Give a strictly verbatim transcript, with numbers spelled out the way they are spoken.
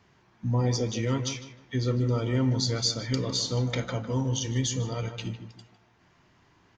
Mais adiante, examinaremos essa relação que acabamos de mencionar aqui.